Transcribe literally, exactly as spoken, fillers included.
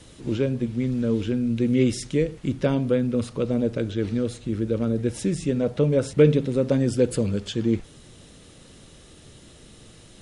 urzędy gminne, urzędy miejskie i tam będą składane także wnioski i wydawane decyzje, natomiast będzie to zadanie zlecone, czyli